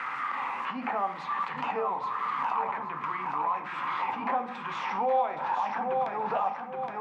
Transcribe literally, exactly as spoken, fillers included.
He comes to kill. I come to breathe life. He comes to destroy. I come to build up.